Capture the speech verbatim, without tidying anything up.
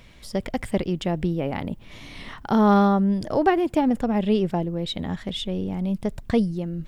أكثر إيجابية يعني. وبعدين تعمل طبعا ري إيفالويشن آخر شيء، يعني أنت تقيم